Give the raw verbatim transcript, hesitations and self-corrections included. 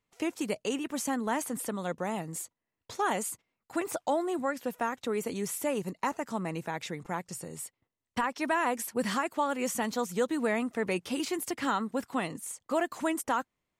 fifty to eighty percent less than similar brands. Plus, Quince only works with factories that use safe and ethical manufacturing practices. Pack your bags with high-quality essentials you'll be wearing for vacations to come with Quince. Go to quince dot com.